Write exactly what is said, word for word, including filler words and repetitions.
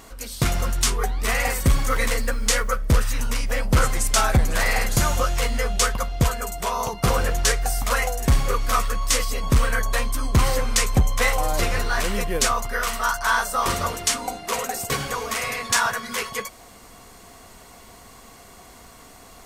She gon' do her dance, twerking in the mirror before she leaving, worried about her plans. Putting in work up on the wall, going to break a sweat. No competition, doing her thing too, we should make a bet. Jigging like a dog, girl, my eyes all on you. Gonna stick your hand out and make it